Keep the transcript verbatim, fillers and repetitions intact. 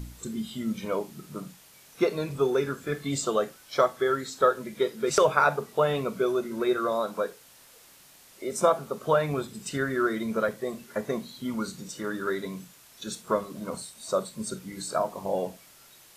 to be huge. You know, the, getting into the later fifties, so like Chuck Berry starting to get, they still had the playing ability later on, but it's not that the playing was deteriorating, but I think I think he was deteriorating just from, you know, substance abuse, alcohol,